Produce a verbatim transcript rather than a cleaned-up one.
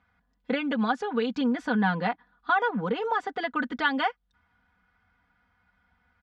ரெண்டு மாசம் வெயிட்டிங்னு சொன்னாங்க, ஆனா ஒரே மாசத்துல கொடுத்துட்டாங்க.